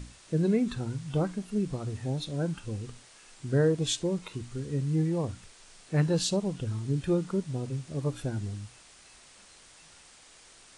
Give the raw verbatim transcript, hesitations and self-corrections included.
In the meantime, Doctor Fleabody has, I am told, married a storekeeper in New York, and has settled down into a good mother of a family.